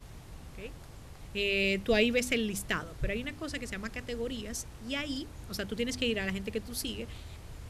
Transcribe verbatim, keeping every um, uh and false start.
¿Okay? Eh, tú ahí ves el listado, pero hay una cosa que se llama categorías y ahí, o sea, tú tienes que ir a la gente que tú sigues